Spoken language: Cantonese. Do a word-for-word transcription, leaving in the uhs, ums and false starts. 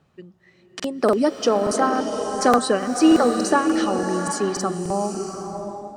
見到一座山，就想知道山後面是什麼